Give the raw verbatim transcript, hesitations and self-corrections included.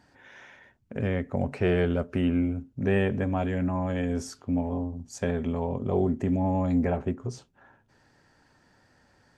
Eh, como que la pil de, de Mario no es como ser lo, lo último en gráficos.